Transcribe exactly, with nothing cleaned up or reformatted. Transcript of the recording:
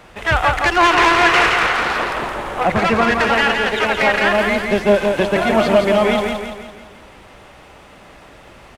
Efectivamente, desde aquí Mos Rabinović.